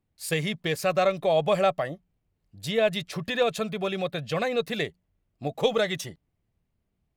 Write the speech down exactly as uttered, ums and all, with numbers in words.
ସେହି ପେସାଦାରଙ୍କ ଅବହେଳା ପାଇଁ, ଯିଏ ଆଜି ଛୁଟିରେ ଅଛନ୍ତି ବୋଲି ମୋତେ ଜଣାଇନଥିଲେ, ମୁଁ ଖୁବ୍ ରାଗିଛି।